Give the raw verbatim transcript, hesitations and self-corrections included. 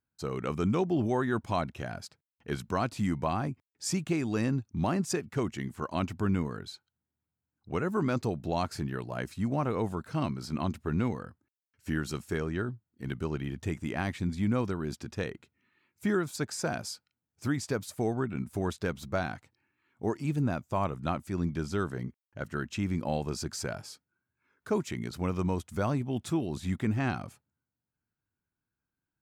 episode of the Noble Warrior Podcast is brought to you by C K Lin Mindset Coaching for Entrepreneurs. Whatever mental blocks in your life you want to overcome as an entrepreneur, fears of failure, inability to take the actions you know there is to take, fear of success, three steps forward and four steps back, or even that thought of not feeling deserving after achieving all the success. Coaching is one of the most valuable tools you can have.